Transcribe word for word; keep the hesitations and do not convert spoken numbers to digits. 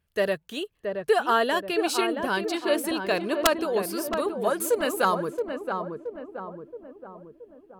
ترقی تہٕ اعلی کمیشن ڈھانچہٕ حٲصل کرنہٕ پتہٕ اوسُس بہٕ وولسنس آمت۔